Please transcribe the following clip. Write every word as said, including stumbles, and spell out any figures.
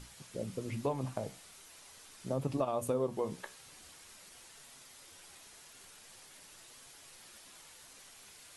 انت مش ضامن حاجه انها تطلع سايبر بانك.